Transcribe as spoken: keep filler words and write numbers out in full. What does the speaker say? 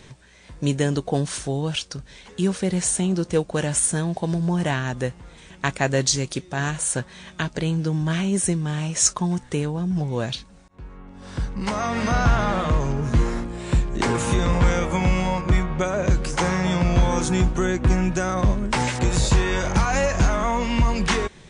me dando conforto e oferecendo teu coração como morada. A cada dia que passa, aprendo mais e mais com o teu amor. Mama, if you ever want me back, then your walls need breaking down. 'Cause here I am, I'm getting